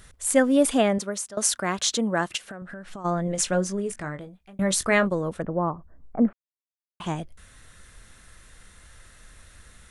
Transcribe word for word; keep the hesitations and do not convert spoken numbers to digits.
Sylvia's hands were still scratched and roughed from her fall in Miss Rosalie's garden and her scramble over the wall, and head.